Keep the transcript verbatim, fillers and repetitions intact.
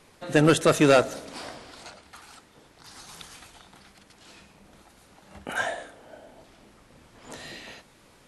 de nuestra ciudad.